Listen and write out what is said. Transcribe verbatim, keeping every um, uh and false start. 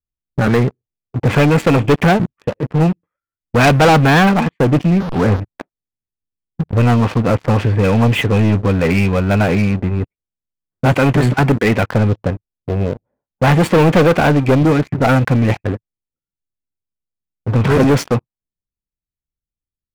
يعني انت فاهم، لسه انا في بيتها في شقتهم وقاعد بلعب معاها، راحت سابتني وقامت. طب انا المفروض اتصرف ازاي؟ اقوم امشي طيب ولا ايه؟ ولا انا ايه دنيتي؟ راحت قامت لسه قعدت بعيد على الكنبه التانيه. وم- راحت لسه مامتها جت قعدت جنبي وقالت لي تعالى نكمل احنا. انت متخيل يا اسطى؟